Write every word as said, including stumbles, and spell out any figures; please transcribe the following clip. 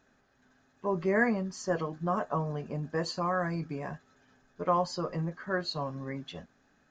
Bulgarians settled not only in Bessarabia but also in the Kherson region.